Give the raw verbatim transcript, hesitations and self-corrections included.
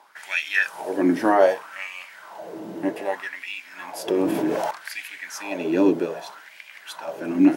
Like, yeah. We're gonna try it. Uh, after I get them eating and stuff. See if we can see any yellow belly stuff in them.